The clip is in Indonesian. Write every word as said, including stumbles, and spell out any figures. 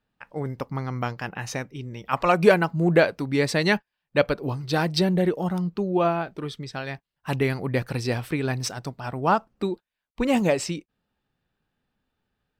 untuk mengembangkan aset ini. Apalagi anak muda tuh biasanya dapat uang jajan dari orang tua, terus misalnya ada yang udah kerja freelance atau paruh waktu. Punya nggak sih